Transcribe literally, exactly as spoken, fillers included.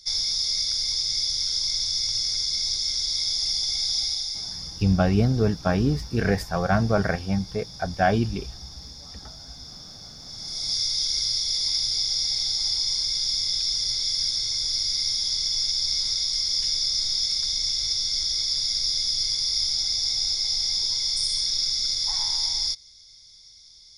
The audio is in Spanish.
invadiendo el país y restaurando al regente Adaylia.